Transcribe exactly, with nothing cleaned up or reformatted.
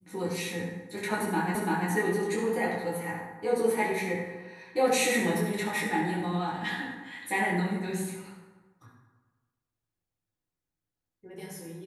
做吃，就超级麻烦，就麻烦，所以我就之后再也不做菜。要做菜就是要吃什么就去超市买面包啊，加点东西就行了。有点随意。